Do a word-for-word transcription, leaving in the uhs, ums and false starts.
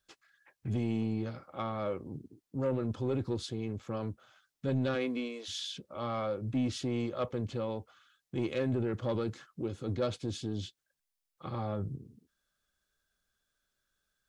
the uh, Roman political scene from the nineties uh, B C up until the end of the Republic with Augustus's uh,